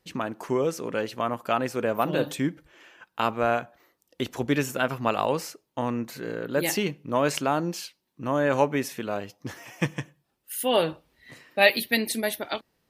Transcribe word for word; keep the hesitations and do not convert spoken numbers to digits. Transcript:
nicht mein Kurs oder ich war noch gar nicht so der Wandertyp, aber ich probiere das jetzt einfach mal aus und äh, let's ja. see, neues Land, neue Hobbys vielleicht. Voll, weil ich bin zum Beispiel auch